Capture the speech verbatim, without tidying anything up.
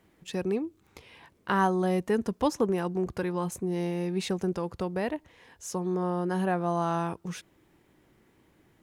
černým. Ale tento posledný album, ktorý vlastne vyšiel tento október, som nahrávala už